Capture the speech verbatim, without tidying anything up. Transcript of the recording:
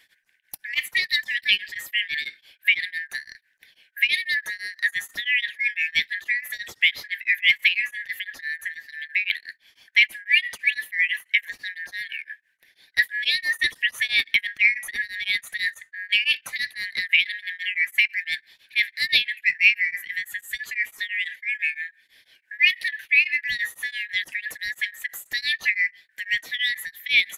Let's do this rotation just for a minute. Vanamanta. Vanamanta is the start of rumor that concerns the expression of urban affairs in different tones in the human Vana. That's root transfers of the human tone. As man is six percent of the thirds and one instance, their Tatan and Vanam and Mineral Cybermen have unaided revivers of its essential start of rumor. Root can probably assume that it's written as a substantial, the returns and fans